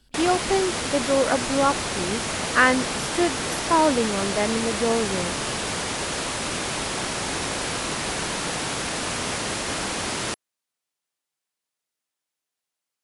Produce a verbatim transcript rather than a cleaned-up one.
He opened the door abruptly and stood scowling on them in the doorway.